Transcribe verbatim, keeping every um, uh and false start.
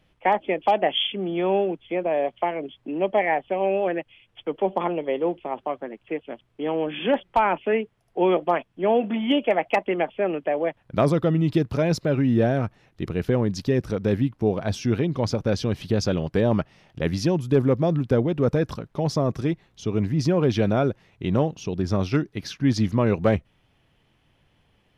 quand tu viens de faire de la chimio ou tu viens de faire une, une opération, tu peux pas prendre le vélo pour le transport collectif. Là. Ils ont juste pensé aux urbains. Ils ont oublié qu'il y avait quatre M R C en Outaouais. Dans un communiqué de presse paru hier, les préfets ont indiqué être d'avis que pour assurer une concertation efficace à long terme, la vision du développement de l'Outaouais doit être concentrée sur une vision régionale et non sur des enjeux exclusivement urbains.